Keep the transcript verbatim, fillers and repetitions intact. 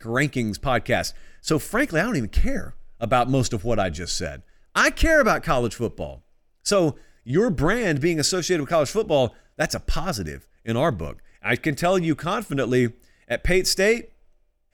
Rankings podcast. So frankly, I don't even care about most of what I just said. I care about college football. So your brand being associated with college football, that's a positive in our book. I can tell you confidently at Pate State,